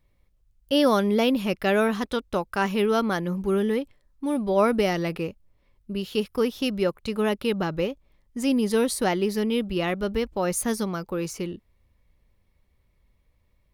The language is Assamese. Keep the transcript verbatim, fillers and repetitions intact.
এই অনলাইন হেকাৰৰ হাতত টকা হেৰুওৱা মানুহবোৰলৈ মোৰ বৰ বেয়া লাগে, বিশেষকৈ সেই ব্যক্তিগৰাকীৰ বাবে যি নিজৰ ছোৱালীজনীৰ বিয়াৰ বাবে পইচা জমা কৰিছিল।